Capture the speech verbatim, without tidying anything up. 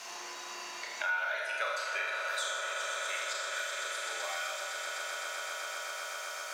Uh, I think I'll keep it